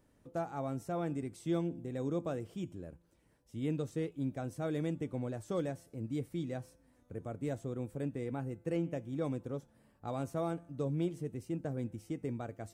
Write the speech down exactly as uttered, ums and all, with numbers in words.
avanzaba en dirección de la Europa de Hitler, siguiéndose incansablemente como las olas en diez filas, repartidas sobre un frente de más de treinta kilómetros, avanzaban dos mil setecientas veintisiete embarcaciones.